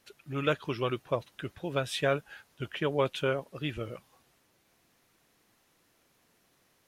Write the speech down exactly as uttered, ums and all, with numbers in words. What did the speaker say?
le lac rejoint le parc provincial de Clearwater River.